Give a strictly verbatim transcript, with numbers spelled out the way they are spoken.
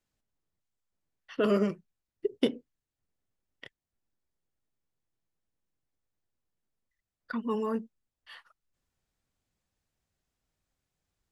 Ừ. Không ông ơi,